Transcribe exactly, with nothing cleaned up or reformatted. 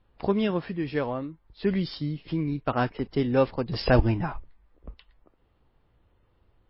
Premier refus de Jérôme, celui-ci finit par accepter l'offre de Sabrina.